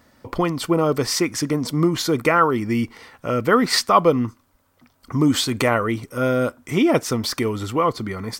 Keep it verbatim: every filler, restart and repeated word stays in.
A points win over six against Musa Gary, the uh, very stubborn Musa Gary. Uh, he had some skills as well, to be honest.